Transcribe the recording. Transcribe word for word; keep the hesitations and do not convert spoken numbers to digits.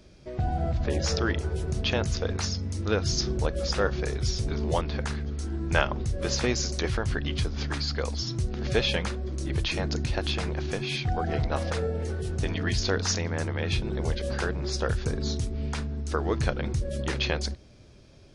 Phase three, Chance Phase. This, like the Start Phase, is one tick. Now, this phase is different for each of the three skills. For fishing, you have a chance of catching a fish or getting nothing. Then you restart the same animation in which occurred in the Start Phase. For woodcutting, you have a chance of